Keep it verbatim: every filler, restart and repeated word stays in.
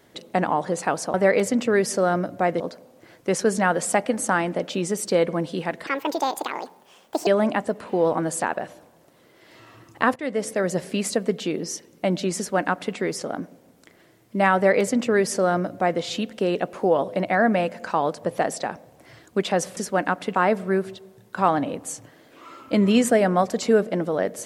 and all his household. There is in Jerusalem by the field. This was now the second sign that Jesus did when he had come from Judea to Galilee, the healing at the pool on the Sabbath. After this, there was a feast of the Jews, and Jesus went up to Jerusalem. Now there is in Jerusalem by the sheep gate a pool, in Aramaic called Bethesda, which has went up to five roofed colonnades. In these lay a multitude of invalids,